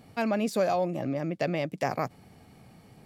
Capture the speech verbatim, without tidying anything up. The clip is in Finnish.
maailman isoja ongelmia, mitä meidän pitää ratkaista.